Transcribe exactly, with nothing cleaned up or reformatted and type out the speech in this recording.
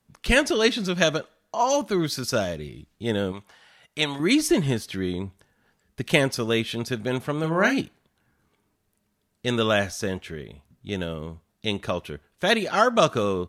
cancellations have happened all through society. You know, in recent history, the cancellations have been from the right in the last century, you know, in culture. Fatty Arbuckle